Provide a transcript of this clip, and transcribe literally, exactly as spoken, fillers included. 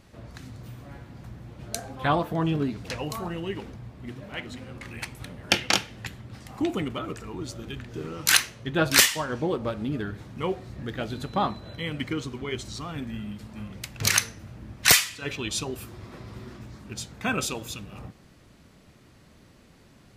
California Legal. California Legal. We get the magazine out of the damn thing. There you go. Cool thing about it, though, is that it... Uh, it doesn't require a bullet button either. Nope. Because it's a pump. And because of the way it's designed, the, the it's actually self... It's kind of self-semi.